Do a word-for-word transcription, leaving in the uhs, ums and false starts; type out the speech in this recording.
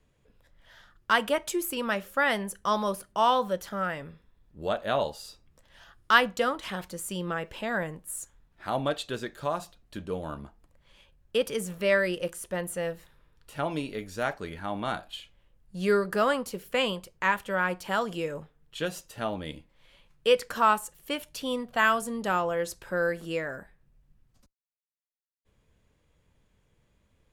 I get to see my friends almost all the time. What else? I don't have to see my parents. How much does it cost to dorm? It is very expensive. Tell me exactly how much. You're going to faint after I tell you. Just tell me. It costs fifteen thousand dollars per year.